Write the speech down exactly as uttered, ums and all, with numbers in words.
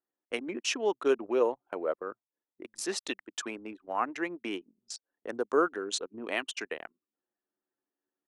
A mutual goodwill, however, existed between these wandering beings and the burghers of New Amsterdam.